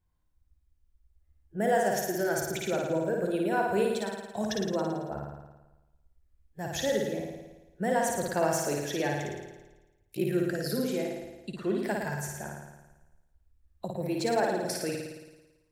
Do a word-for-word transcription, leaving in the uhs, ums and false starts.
Mela zawstydzona spuściła głowę, bo nie miała pojęcia, o czym była mowa. Na przerwie Mela spotkała swoich przyjaciół, wiewiórkę Zuzię i królika Kacpra. Opowiedziała im o swoich